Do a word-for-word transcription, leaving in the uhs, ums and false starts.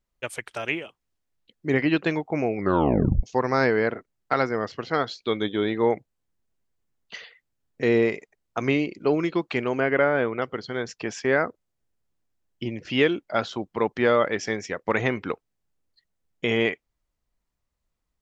te afectaría. Mira que yo tengo como una forma de ver a las demás personas, donde yo digo, eh, a mí lo único que no me agrada de una persona es que sea infiel a su propia esencia. Por ejemplo, eh,